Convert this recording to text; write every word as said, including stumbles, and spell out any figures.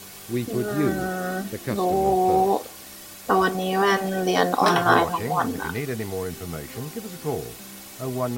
We put you, the customer, first. แต่วันนี้แวนเรียนออนไลน์ทั้งวันนะ If you need any more information, give us a call. oh one